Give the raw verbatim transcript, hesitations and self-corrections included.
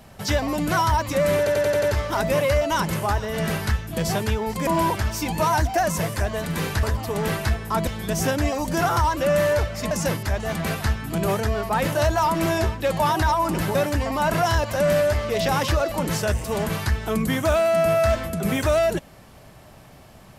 ጀምናቴ አገሬና ባለ ለሰሚው ግሩ ሲባል ተሰከለ ወልቶ ለሰሚው ግራነ ሲተሰከለ መኖርም ባይጠላም ደቋናውን ወሩን መረጠ የሻሽ ወርቁን ሰጥቶ እምቢበል እምቢበል